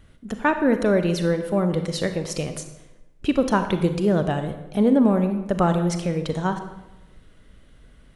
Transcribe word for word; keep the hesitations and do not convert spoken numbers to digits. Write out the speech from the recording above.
The proper authorities were informed of the circumstance. People talked a good deal about it, and in the morning the body was carried to the hospital.